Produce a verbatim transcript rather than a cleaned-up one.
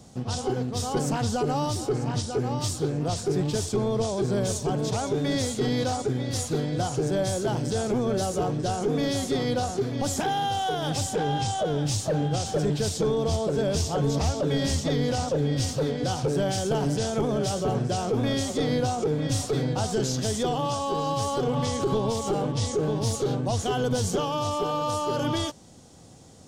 سرزنان وقتی که تو روزه پرچم میگیرم لحظه لحظه رو لبم دم میگیرم وقتی که تو روزه پرچم میگیرم لحظه لحظه رو لبم دم میگیرم از عشق یار میخونم با قلب زار میخونم